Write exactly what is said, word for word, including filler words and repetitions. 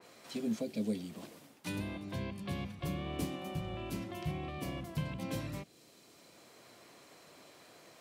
Tire une fois que la voie est libre.